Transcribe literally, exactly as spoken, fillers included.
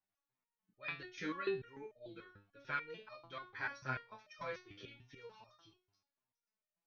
When the children grew older, the family outdoor pastime of choice became field hockey.